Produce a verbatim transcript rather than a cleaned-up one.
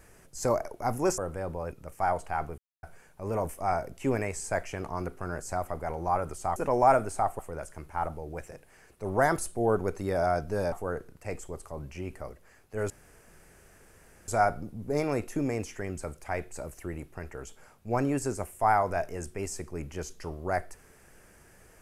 So I've listed are available in the Files tab with a little uh, Q and A section on the printer itself. I've got a lot of the software, a lot of the software that's compatible with it. The ramps board with the uh, the software takes what's called G code. There's uh, mainly two main streams of types of three D printers. One uses a file that is basically just direct